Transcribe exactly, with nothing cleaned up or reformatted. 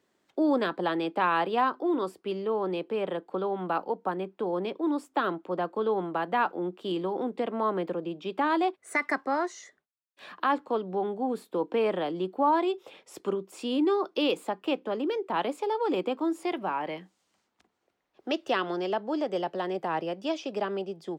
una planetaria, uno spillone per colomba o panettone, uno stampo da colomba da un chilo, un termometro digitale, sac à poche, alcol buon gusto per liquori, spruzzino e sacchetto alimentare se la volete conservare. Mettiamo nella bolla della planetaria dieci grammi di zucchero